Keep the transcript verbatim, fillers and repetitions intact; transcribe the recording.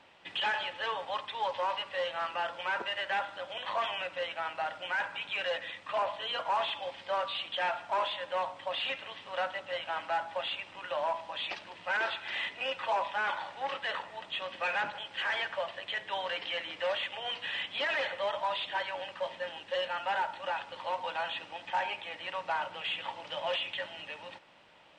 کنیزه آورد تو اتاق پیغمبر، اومد بده دست اون خانم پیغمبر، اومد بگیره، کاسه آش افتاد شکست، آش داغ پاشید رو صورت پیغمبر، پاشید رو لحاف، پاشید رو فرش. این کاسه هم خورد خورد شد، فقط اون ته کاسه که دور گلیداش موند، یه مقدار آش ته اون کاسه موند. پیغمبر از تو رخت خواب بلند شد، اون ته گلی رو برداشت، خورده آشی که مونده بود